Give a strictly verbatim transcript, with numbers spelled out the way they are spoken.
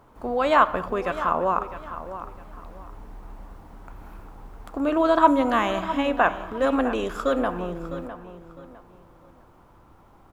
กูก็อยากไปคุยกับเขาอ่ะกูไม่รู้จะทำยังไงให้แบบเรื่องมันดีขึ้นอ่ะมึง